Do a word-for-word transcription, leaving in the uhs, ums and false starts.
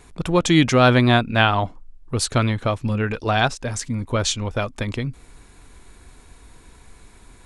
But what are you driving at now? Raskolnikov muttered at last, asking the question without thinking.